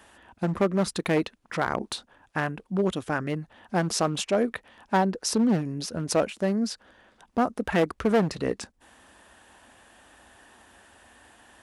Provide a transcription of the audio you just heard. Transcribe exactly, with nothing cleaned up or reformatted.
and prognosticate drought, and water famine, and sunstroke, and simoons and such things, but the peg prevented it.